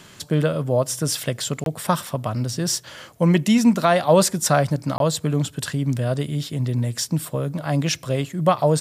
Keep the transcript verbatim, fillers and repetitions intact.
Ausbilder Awards des Flexodruck-Fachverbandes ist. Und mit diesen drei ausgezeichneten Ausbildungsbetrieben werde ich in den nächsten Folgen ein Gespräch über Ausbildung